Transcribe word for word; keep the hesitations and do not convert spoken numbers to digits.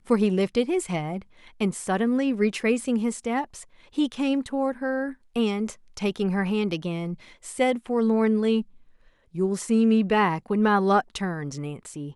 for he lifted his head, and suddenly retracing his steps, he came toward her, and, taking her hand again, said forlornly, "You'll see me back when my luck turns, Nancy."